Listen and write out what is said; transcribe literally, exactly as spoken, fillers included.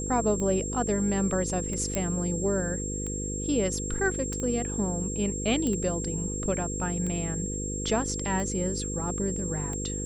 Probably other members of his family were. He is perfectly at home in any building put up by man, just as is Robber the Rat.